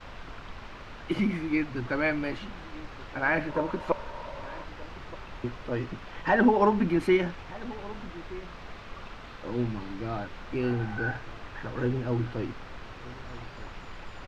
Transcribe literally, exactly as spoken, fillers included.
ايزي جدا، تمام ماشي. انا عارف انت ممكن تفكر. طيب هل هو اوروبي الجنسيه؟ هل هو اوروبي الجنسيه؟ اوه ماي جاد، جامد ده، احنا قريبين قوي. طيب